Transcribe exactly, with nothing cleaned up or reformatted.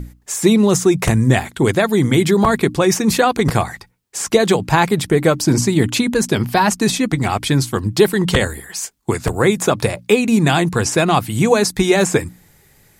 Seamlessly connect with every major marketplace and shopping cart. Schedule package pickups and see your cheapest and fastest shipping options from different carriers, with rates up to eighty-nine percent off U S P S and